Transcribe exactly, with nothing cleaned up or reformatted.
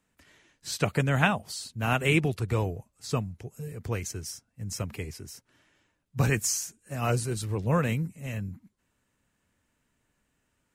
stuck in their house, not able to go some places in some cases. But it's, as, as we're learning, and